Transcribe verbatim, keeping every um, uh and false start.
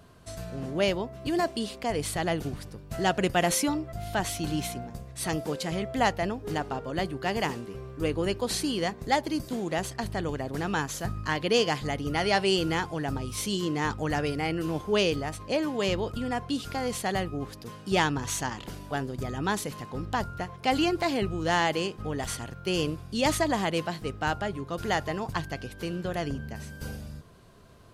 un huevo y una pizca de sal al gusto. La preparación facilísima. Sancochas el plátano, la papa o la yuca grande. Luego de cocida, la trituras hasta lograr una masa. Agregas la harina de avena o la maicina o la avena en hojuelas, el huevo y una pizca de sal al gusto. Y a amasar. Cuando ya la masa está compacta, calientas el budare o la sartén y asas las arepas de papa, yuca o plátano hasta que estén doraditas.